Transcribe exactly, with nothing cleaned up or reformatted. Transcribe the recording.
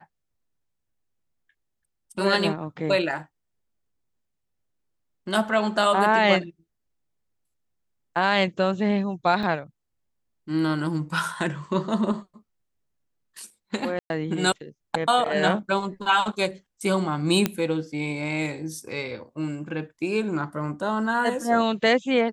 Un animal Vuela, ok. que vuela. No has preguntado qué tipo Ah, en- de... ah, entonces es un pájaro. No, no es un pájaro. Vuela, No, dijiste. ¿Qué no has pedo? preguntado que si es un mamífero, si es eh, un reptil. No has preguntado nada Te de eso. pregunté si es,